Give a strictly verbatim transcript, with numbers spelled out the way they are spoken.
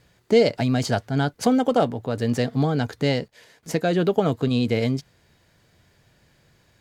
でいまいちだったな、そんなことは僕は全然思わなくて、世界中どこの国で演じ